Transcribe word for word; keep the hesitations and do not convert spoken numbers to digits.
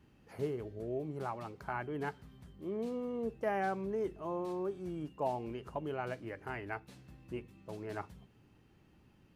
เท่โอ้โหมีราวหลังคาด้วยนะอืมแจมนี่เอออีกล่องนี่เขามีรายละเอียดให้นะนี่ตรงนี้นะ